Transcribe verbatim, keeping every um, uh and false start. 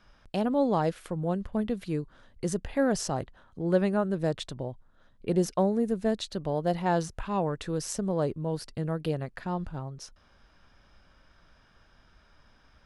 Animal life, from one point of view, is a parasite living on the vegetable. It is only the vegetable that has power to assimilate most inorganic compounds.